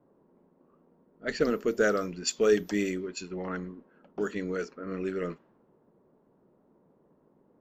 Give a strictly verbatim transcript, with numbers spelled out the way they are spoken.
Actually, I'm going to put that on display B, which is the one I'm working with. I'm going to leave it on